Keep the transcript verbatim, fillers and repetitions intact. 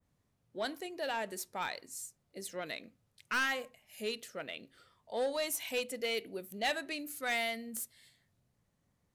One thing that I despise is running. I hate running. Always hated it. We've never been friends.